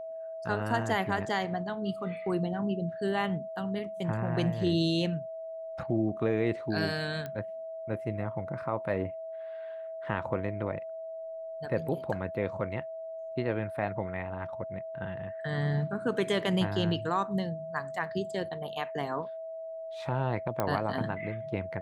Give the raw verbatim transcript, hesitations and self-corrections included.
อ่าเข้าเข้าใจทีเนี้ยเข้าใจมันต้องมีคนคุยมันต้องมีเป็นเพื่อนต้องเป็นเป็นใช่ทงเป็นทีมถูกเลยถูเกแล้วออแล้วทีเนี้ยผมก็เข้าไปหาคนเล่นด้วยแล้วเสร็จปุ๊บผมเป็นไงต่อมาเจอคนเนี้ยที่จะเป็นแฟนผมในอนาคตเนี่ยอ่าอ่าก็คือไปเจอกันในอ่เกมอีกรอา บหนึ่งหลังจากที่เจอกันในแอปแล้วใช่ก็แบบว่าเราเออเออ ก็นัดเล่นเกมกัน